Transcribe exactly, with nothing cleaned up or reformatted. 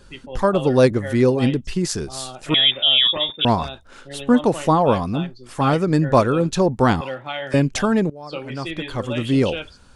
part of the leg of veal into pieces, raw. Sprinkle flour on them, fry them in butter until brown, then turn in water enough to cover the veal.